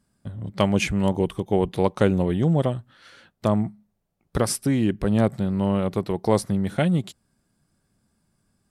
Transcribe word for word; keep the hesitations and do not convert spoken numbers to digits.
Там очень много вот какого-то локального юмора. Там простые, понятные, но от этого классные механики.